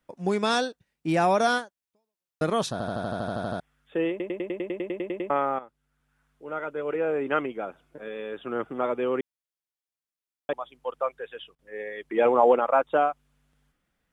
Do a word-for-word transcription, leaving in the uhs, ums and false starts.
muy mal y ahora de rosa. Sí, una, una categoría de dinámicas. Eh, es una, una categoría más importante es eso, eh, pillar una buena racha,